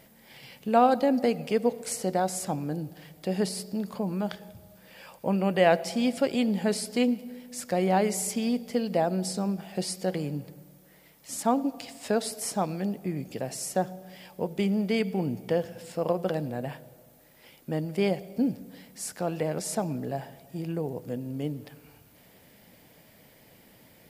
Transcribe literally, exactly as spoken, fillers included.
La dem begge vokse der sammen til høsten kommer. Og når det er tid for innhøsting, skal jeg si til dem som høster inn: sank først sammen ugresset, og bind det i bunter for å brenne det. Men hveten skal dere samle i låven min.